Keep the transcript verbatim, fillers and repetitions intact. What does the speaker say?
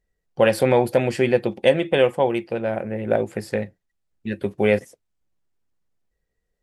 Por eso me gusta mucho Ilia Topuria. Es mi peleador favorito de la, de la U F C. Ilia Topuria.